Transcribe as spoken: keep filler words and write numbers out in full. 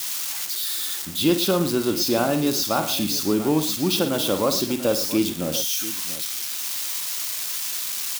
Dźěćom ze socialnje słabšich swójbow słuša naša wosebita skedźbnosć.